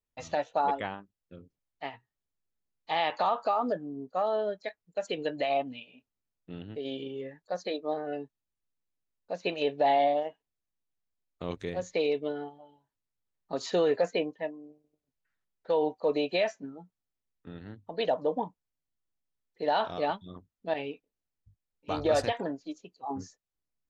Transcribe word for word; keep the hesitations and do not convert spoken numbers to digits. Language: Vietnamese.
Sci-fi. Mecha. Ừ. À, à có có mình có chắc có xem Gundam nè, Ừ. thì có xem ờ, có xem Eva, Ok. có xem ờ, hồi xưa thì có xem thêm cô Cody Guest nữa, Ừ. không biết đọc đúng không, thì đó Ờ, thì đó ờ. Vậy Bạn hiện có giờ xem chắc mình chỉ chỉ còn Ừ.